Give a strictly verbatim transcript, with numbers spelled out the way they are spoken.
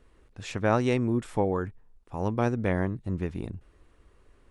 The Chevalier moved forward, followed by the Baron and Vivian.